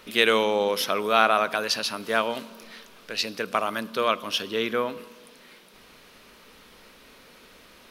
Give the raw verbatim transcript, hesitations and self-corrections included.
Quiero saludar a la alcaldesa de Santiago, al presidente del Parlamento, al consellero,